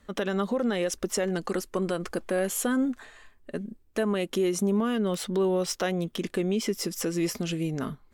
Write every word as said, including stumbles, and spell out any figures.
Наталя Нагорна, я спеціальна кореспондентка Т С Н. Теми, які я знімаю, ну, особливо останні кілька місяців, це, звісно ж, війна.